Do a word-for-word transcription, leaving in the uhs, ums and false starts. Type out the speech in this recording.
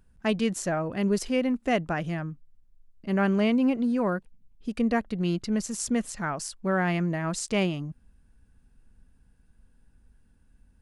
I did so, and was hid and fed by him. And on landing at New York, he conducted me to Missus Smith's house, where I am now staying.